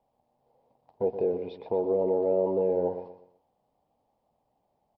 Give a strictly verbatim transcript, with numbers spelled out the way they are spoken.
Right there, just kind of run around there.